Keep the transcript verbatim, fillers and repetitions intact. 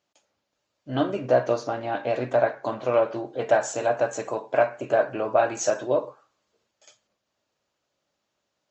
Nondik datoz baina herritarrak kontrolatu eta zelatatzeko praktika globalizatuok?